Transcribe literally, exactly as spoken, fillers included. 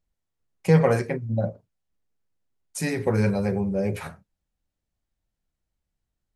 Que me parece que en la- sí, por eso en la segunda, epa.